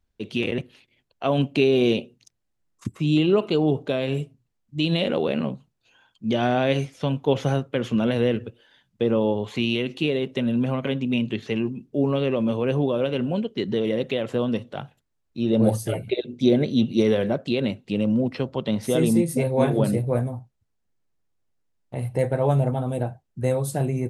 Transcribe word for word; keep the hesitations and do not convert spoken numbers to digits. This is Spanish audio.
que quiere, aunque si lo que busca es dinero, bueno, ya es- son cosas personales de él, pe- pero si él quiere tener mejor rendimiento y ser uno de los mejores jugadores del mundo, te- debería de quedarse donde está y Pues demostrar sí. que él tiene, y, y de verdad tiene, tiene mucho potencial Sí, y sí, sí muy, es muy bueno, sí es bueno. bueno. Este, pero bueno, hermano, mira, debo salir.